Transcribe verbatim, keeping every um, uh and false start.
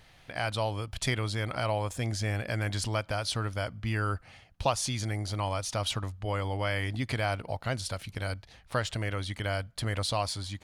adds all the potatoes in, add all the things in, and then just let that sort of that beer plus seasonings and all that stuff sort of boil away. And you could add all kinds of stuff. You could add fresh tomatoes. You could add tomato sauces. You